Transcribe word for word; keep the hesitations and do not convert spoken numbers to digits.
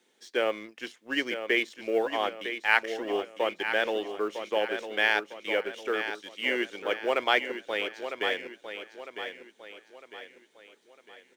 system just really based more on the actual fundamentals versus all this math that the other services use. And like one of my complaints has been